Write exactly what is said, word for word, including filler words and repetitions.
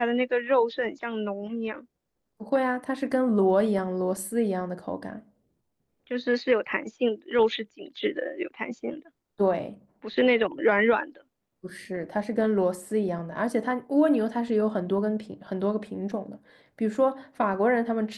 它的那个肉是很像脓一样，不会啊，它是跟螺一样，螺丝一样的口感。就是是有弹性的，肉是紧致的，有弹性的，对，不是那种软软的。不是，它是跟螺丝一样的，而且它蜗牛它是有很多根品很多个品种的，比如说法国人他们吃